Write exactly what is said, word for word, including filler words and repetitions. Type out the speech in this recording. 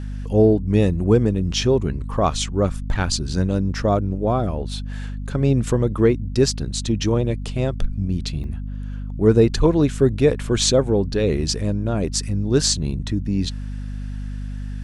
Old men, women, and children cross rough passes and untrodden wilds, coming from a great distance to join a camp meeting, where they totally forget for several days and nights in listening to these